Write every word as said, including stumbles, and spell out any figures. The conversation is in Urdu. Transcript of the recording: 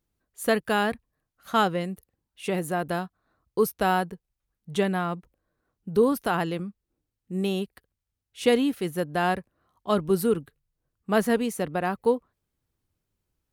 سرکار، خاوند، شہزادہ، استاد، جناب، دوست عالم، نیک، شریف عزت دار اور بزرگ مذہبی سربراہ کو